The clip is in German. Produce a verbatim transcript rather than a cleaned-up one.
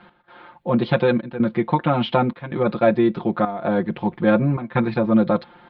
Und ich hatte im Internet geguckt und dann stand, kann über drei D Drucker äh, gedruckt werden. Man kann sich da so eine Datei